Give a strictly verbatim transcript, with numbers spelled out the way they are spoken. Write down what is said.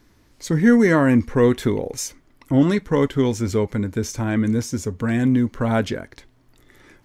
So here we are in Pro Tools. Only Pro Tools is open at this time, and this is a brand new project.